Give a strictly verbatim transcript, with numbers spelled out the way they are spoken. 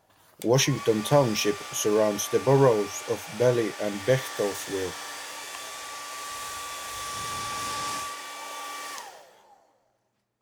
Washington Township surrounds the boroughs of Bally and Bechtelsville.